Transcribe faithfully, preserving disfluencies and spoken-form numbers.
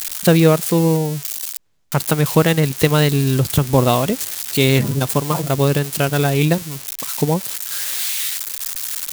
ha habido harto, harta mejora en el tema de los transbordadores, que es la forma para poder entrar a la isla más cómodo.